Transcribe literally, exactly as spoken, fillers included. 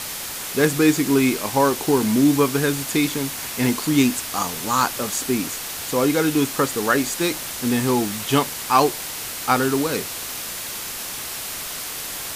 That's basically a hardcore move of the hesitation, and it creates a lot of space. So all you got to do is press the right stick, and then he'll jump out, out of the way.